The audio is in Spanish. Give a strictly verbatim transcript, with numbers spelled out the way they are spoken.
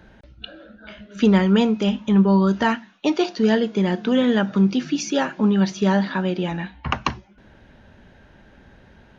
Finalmente, en Bogotá, entra a estudiar literatura en la Pontificia Universidad Javeriana.